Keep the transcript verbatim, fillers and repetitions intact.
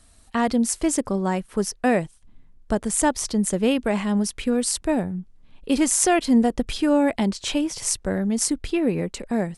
Adam's physical life was earth, but the substance of Abraham was pure sperm. It is certain that the pure and chaste sperm is superior to earth.